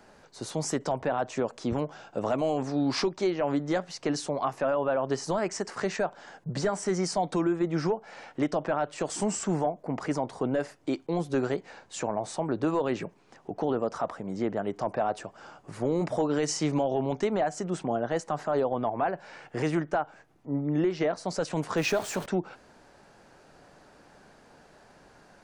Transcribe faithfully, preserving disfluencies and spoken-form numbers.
Ce sont ces températures qui vont vraiment vous choquer, j'ai envie de dire, puisqu'elles sont inférieures aux valeurs des saisons. Avec cette fraîcheur bien saisissante au lever du jour, les températures sont souvent comprises entre neuf et onze degrés sur l'ensemble de vos régions. Au cours de votre après-midi, eh bien, les températures vont progressivement remonter, mais assez doucement. Elles restent inférieures au normal. Résultat, une légère sensation de fraîcheur, surtout